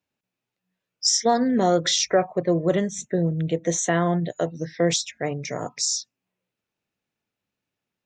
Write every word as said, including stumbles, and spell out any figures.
Slung mugs struck with a wooden spoon give the sound of the first raindrops.